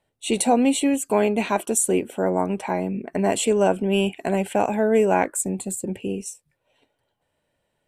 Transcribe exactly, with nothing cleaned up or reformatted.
She told me she was going to have to sleep for a long time, and that she loved me, and I felt her relax into some peace.